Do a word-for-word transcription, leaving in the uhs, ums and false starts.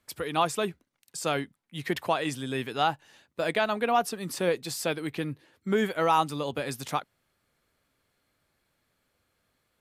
pretty nicely. So you could quite easily leave it there. But again, I'm going to add something to it just so that we can move it around a little bit as the track